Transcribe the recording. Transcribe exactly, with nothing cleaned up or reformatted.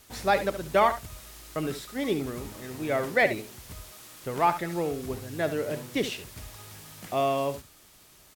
Let's lighten up the dark from the screening room, and we are ready to rock and roll with another edition of